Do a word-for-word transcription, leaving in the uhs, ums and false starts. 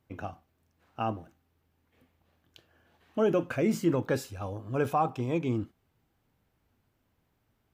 靠，阿門。我哋讀啟示錄嘅時候，我哋發現一件